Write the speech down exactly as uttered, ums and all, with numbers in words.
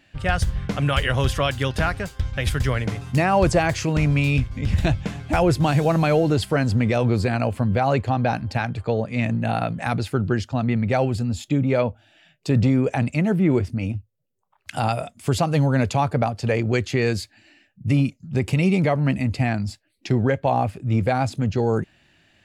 I'm not your host, Rod Giltaca. Thanks for joining me. Now it's actually me. That was my one of my oldest friends, Miguel Gozano from Valley Combat and Tactical in uh, Abbotsford, British Columbia. Miguel was in the studio to do an interview with me uh, for something we're going to talk about today, which is the, the Canadian government intends to rip off the vast majority